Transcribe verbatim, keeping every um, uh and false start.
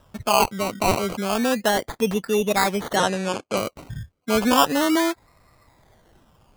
thought that that was normal, but the degree that I was starting off with was not normal.